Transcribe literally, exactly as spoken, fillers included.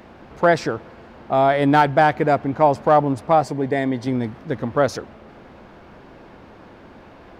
pressure uh, and not back it up and cause problems, possibly damaging the, the compressor.